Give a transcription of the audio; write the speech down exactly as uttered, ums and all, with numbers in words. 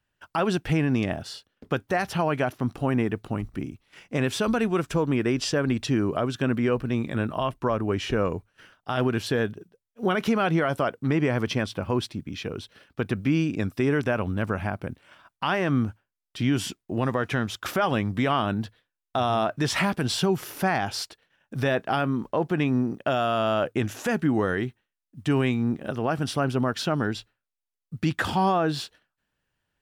I was a pain in the ass, but that's how I got from point A to point B. And if somebody would have told me at age seventy-two I was going to be opening in an off-Broadway show, I would have said, when I came out here, I thought maybe I have a chance to host T V shows, but to be in theater, that'll never happen. I am, to use one of our terms, kvelling beyond. Uh, this happened so fast that I'm opening uh, in February doing uh, The Life and Slimes of Mark Summers because